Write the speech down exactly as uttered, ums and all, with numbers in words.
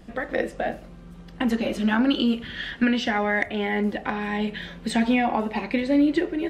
breakfast, but that's okay. So now I'm gonna eat, I'm gonna shower, and I was talking about all the packages I need to open yesterday.